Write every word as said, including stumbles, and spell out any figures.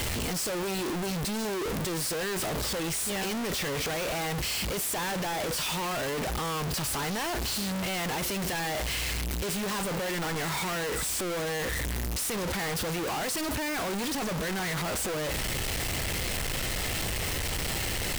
And so we, we do deserve a place yeah. in the church, right? And it's sad that it's hard um, to find that. Mm-hmm. And I think that if you have a burden on your heart for single parents, whether you are a single parent or you just have a burden on your heart for it,